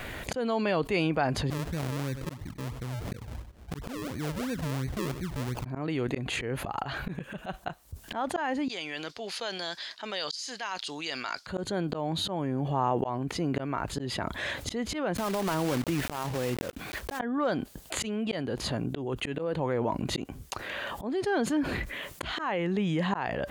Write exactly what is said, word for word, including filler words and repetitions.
郑东没有电影版呈现出来那个具体跟风险，我觉得有这个可能是我自己的想象力有点缺乏了。然后再来是演员的部分呢，他们有四大主演嘛，柯震东、宋芸樺、王净跟马志祥，其实基本上都蛮稳定发挥的。但论惊艳的程度，我绝对会投给王净。王净真的是太厉害了，